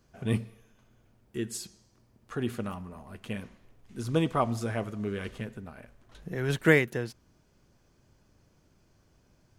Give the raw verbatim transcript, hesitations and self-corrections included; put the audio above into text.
happening. It's pretty phenomenal. I can't. As many problems as I have with the movie, I can't deny it. It was great. There's